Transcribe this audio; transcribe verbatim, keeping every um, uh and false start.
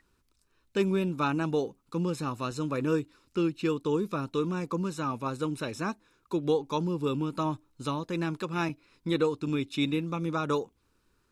Tây Nguyên và Nam Bộ có mưa rào và dông vài nơi, từ chiều tối và tối mai có mưa rào và dông rải rác, cục bộ có mưa vừa mưa to, gió Tây Nam cấp hai, nhiệt độ từ mười chín đến ba mươi ba độ.